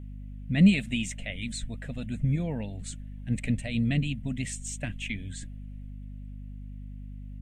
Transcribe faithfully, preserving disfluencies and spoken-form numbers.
Many of these caves were covered with murals and contain many Buddhist statues.